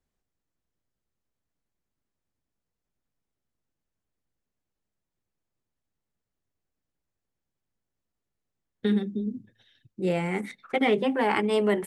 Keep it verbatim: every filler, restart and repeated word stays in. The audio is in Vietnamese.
Dạ, cái này chắc là anh em mình